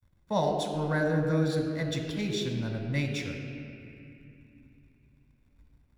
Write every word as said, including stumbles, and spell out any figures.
Faults were rather those of education than of nature.